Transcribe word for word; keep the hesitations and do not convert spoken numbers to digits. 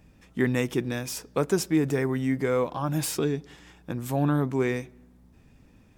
your nakedness. Let this be a day where you go honestly and vulnerably